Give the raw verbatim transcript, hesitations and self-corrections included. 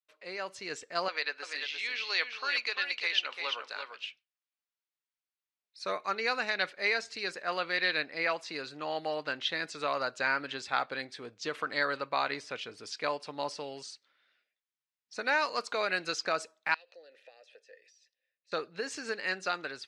A L T is elevated, this is usually a pretty good indication of liver damage. So on the other hand, if A S T is elevated and A L T is normal, then chances are that damage is happening to a different area of the body, such as the skeletal muscles. So now let's go ahead and discuss alkaline phosphatase. So this is an enzyme that is